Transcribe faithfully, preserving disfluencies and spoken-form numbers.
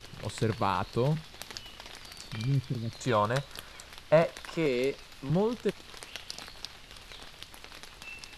osservato, la mia osservazione è che molte